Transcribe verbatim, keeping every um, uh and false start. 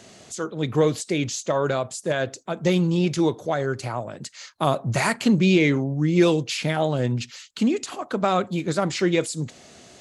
certainly growth stage startups that uh, they need to acquire talent. Uh, that can be a real challenge. Can you talk about, because I'm sure you have some